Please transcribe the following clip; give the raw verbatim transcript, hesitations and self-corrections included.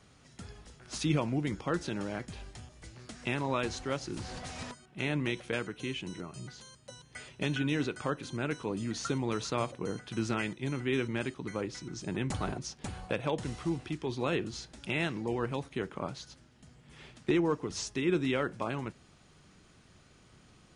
see how moving parts interact, analyze stresses, and make fabrication drawings. Engineers at Parcus Medical use similar software to design innovative medical devices and implants that help improve people's lives and lower healthcare costs. They work with state-of-the-art biomaterials